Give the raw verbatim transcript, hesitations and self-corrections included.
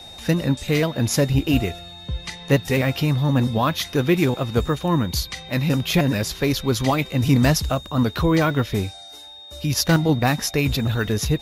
thin and pale, and said he ate it. That day I came home and watched the video of the performance, and Him Chen's face was white and he messed up on the choreography. He stumbled backstage and hurt his hip.